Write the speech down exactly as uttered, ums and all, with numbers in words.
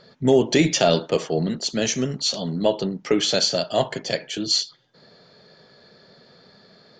More detailed performance measurements on modern processor architectures